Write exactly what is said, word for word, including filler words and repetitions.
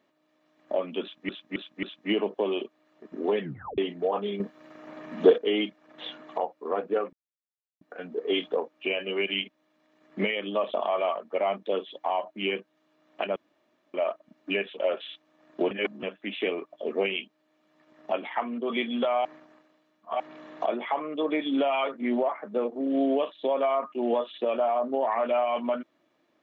on this, this, this, this beautiful Wednesday morning, the eighth of Rajab and the eighth of January. May Allah Ta'ala grant us afiyat and Allah bless us with beneficial rain. Alhamdulillah. Alhamdulillah wahdahu wassalatu wassalamu ala man